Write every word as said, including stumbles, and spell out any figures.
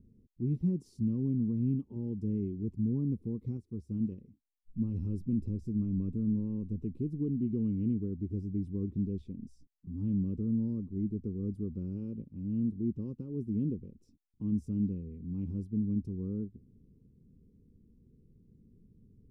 We've had snow and rain all day, with more in the forecast for Sunday. My husband texted my mother-in-law that the kids wouldn't be going anywhere because of these road conditions. My mother-in-law agreed that the roads were bad, and we thought that was the end of it. On Sunday, my husband went to work,